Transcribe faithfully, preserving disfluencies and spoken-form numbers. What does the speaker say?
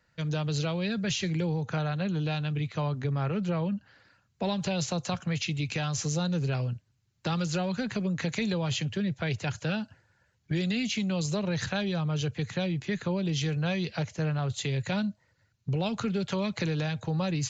ئەم دامەزراوەیە بەشێک لەو هۆکارانە لەلایەن ئەمریکاوە گەمارۆ دراون، بەڵام تا ئێستا تاقمێکی دیکەیان سزا نەدراون. دامەزراوەکە کە بنکەکەی لە واشنگتۆنی پایتەختە وێنەیەکی نۆزدە ڕێکخراوی ئاماژە پێکراوی پێکەوە لە ژێرناوی ئەکتەرە ناوچەیەکان بڵاو کردوتەوە کە لەلایەن کۆماری